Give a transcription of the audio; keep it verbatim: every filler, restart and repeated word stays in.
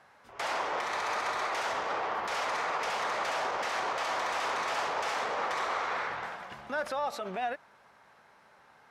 That's awesome, man.